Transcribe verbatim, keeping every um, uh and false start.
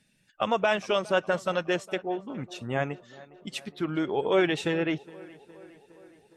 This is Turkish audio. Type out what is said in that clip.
Ama ben şu an zaten sana destek olduğum için yani hiçbir türlü o öyle şeylere